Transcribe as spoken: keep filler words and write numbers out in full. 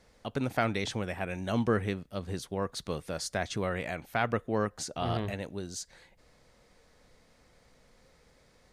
up in the foundation where they had a number of his, of his works, both uh, statuary and fabric works, uh, mm-hmm. and it was